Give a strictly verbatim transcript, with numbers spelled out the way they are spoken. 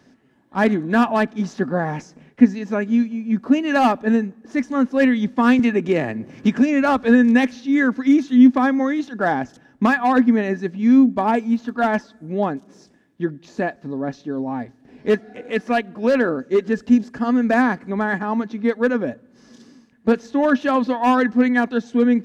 I do not like Easter grass because it's like you, you you clean it up and then six months later you find it again. You clean it up and then next year for Easter you find more Easter grass. My argument is if you buy Easter grass once, you're set for the rest of your life. It, it's like glitter. It just keeps coming back no matter how much you get rid of it. But store shelves are already putting out their swimming